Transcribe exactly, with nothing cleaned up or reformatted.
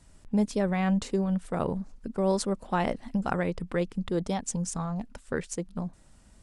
Mitya ran to and fro. The girls were quiet and got ready to break into a dancing song at the first signal.